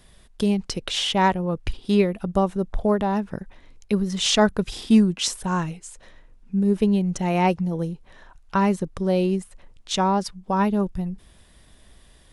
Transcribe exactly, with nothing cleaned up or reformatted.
gigantic shadow appeared above the port ever. It was a shark of huge size, moving in diagonally, eyes ablaze, jaws wide open.